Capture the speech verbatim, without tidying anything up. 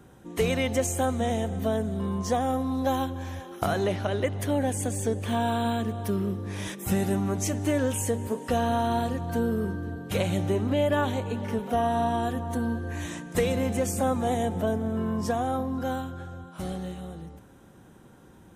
तेरे जैसा मैं बन जाऊंगा, हौले हौले थोड़ा सा सुधार तू, फिर मुझे दिल से पुकार तू, कह दे मेरा है एक बार तू। तेरे जैसा मैं बन जाऊंगा।